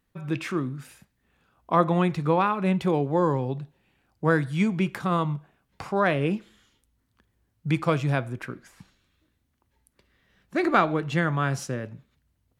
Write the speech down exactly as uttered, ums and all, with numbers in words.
the truth are going to go out into a world where you become prey because you have the truth. Think about what Jeremiah said